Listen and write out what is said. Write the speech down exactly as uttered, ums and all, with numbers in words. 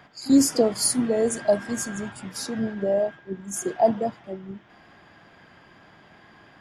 Christophe Soulez a fait ses études secondaires au lycée Albert-Camus.